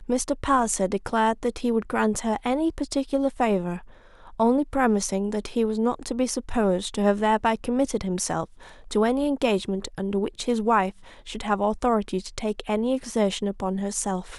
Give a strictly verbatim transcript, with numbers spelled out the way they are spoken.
Mister Palliser declared that he would grant her any particular favour, only premising that he was not to be supposed to have thereby committed himself to any engagement under which his wife should have authority to take any exertion upon herself.